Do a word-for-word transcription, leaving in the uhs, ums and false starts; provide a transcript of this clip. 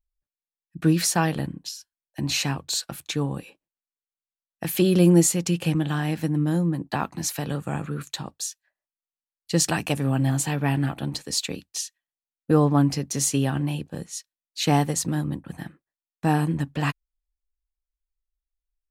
A brief silence, then shouts of joy. A feeling the city came alive in the moment darkness fell over our rooftops. Just like everyone else, I ran out onto the streets. We all wanted to see our neighbors, share this moment with them, burn the black